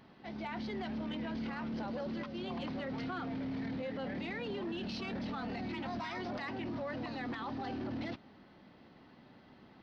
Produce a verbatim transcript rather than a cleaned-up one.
adaptation that flamingos have to filter feeding is their tongue. They have a very unique shaped tongue that kind of fires back and forth in their mouth like a pistol.